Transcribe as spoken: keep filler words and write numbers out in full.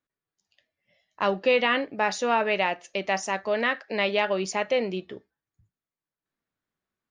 Aukeran, baso aberats eta sakonak nahiago izaten ditu.